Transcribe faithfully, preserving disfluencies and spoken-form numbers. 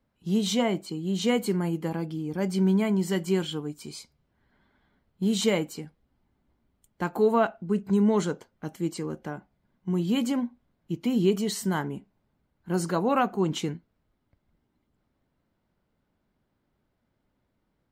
Езжайте, езжайте, мои дорогие, ради меня не задерживайтесь. Езжайте. Такого быть не может, ответила та. Мы едем, и ты едешь с нами. Разговор окончен.